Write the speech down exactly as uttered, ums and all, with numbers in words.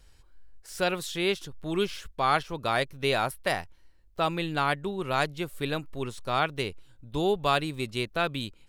सर्वश्रेश्ठ पुरुष पार्श्व गायक दे आस्तै तमिलनाडु राज्य फिल्म पुरस्कार दे दो बारी विजेता बी